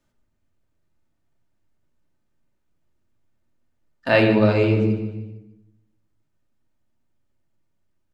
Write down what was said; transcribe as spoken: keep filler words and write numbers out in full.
ايوه، هي دي.